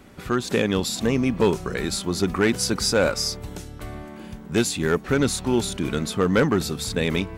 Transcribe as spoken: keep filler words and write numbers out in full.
The first annual Snamey Boat Race was a great success. This year, apprentice school students who are members of Snamey